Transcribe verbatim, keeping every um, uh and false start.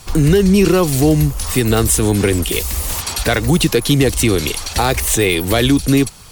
на мировом финансовом рынке. Торгуйте такими активами: акции, валютные